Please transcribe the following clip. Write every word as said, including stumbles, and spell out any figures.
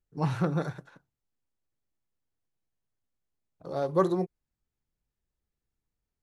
برضه ممكن.